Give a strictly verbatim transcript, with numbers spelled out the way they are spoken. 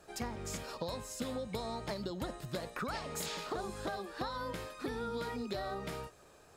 tax. Also a ball and a whip that cracks. Ho, ho, ho, who wouldn't go?